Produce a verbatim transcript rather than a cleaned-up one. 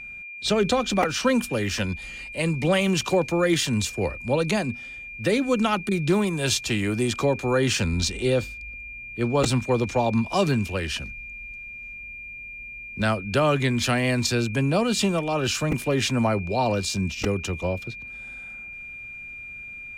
So he talks about shrinkflation and blames corporations for it. Well, again, they would not be doing this to you, these corporations, if it wasn't for the problem of inflation. Now, Doug in Cheyenne says, been noticing a lot of shrinkflation in my wallet since Joe took office.